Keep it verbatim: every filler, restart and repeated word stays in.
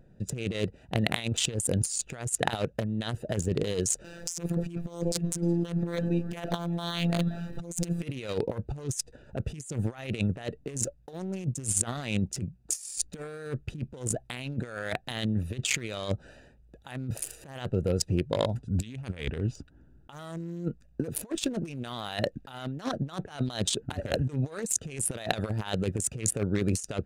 agitated and anxious and stressed out enough as it is. So for people to deliberately get online and post a video or post a piece of writing that is only designed to stir people's anger and vitriol, I'm fed up of those people. Do you have haters? Um, fortunately not, um, not, not that much. Okay. I, the worst case that I ever had, like this case that really stuck